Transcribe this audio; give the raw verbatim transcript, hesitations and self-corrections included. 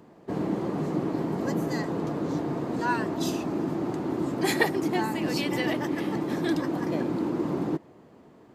What's that? Lunch. Just see what you're doing. Okay.